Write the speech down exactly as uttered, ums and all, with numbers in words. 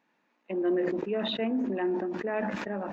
en donde su tío James Langton Clark trabaja.